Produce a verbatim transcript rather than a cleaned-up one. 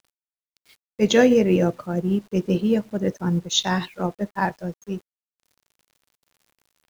به‌جای ریاکاری بدهی خودتان به شهر را بپردازید.